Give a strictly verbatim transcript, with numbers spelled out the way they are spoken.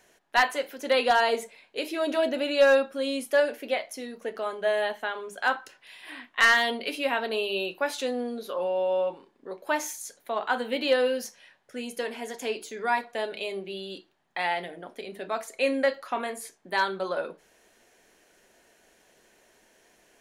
That's it for today, guys. If you enjoyed the video, please don't forget to click on the thumbs up. And if you have any questions or requests for other videos, please don't hesitate to write them in the, uh, no, not the info box, in the comments down below.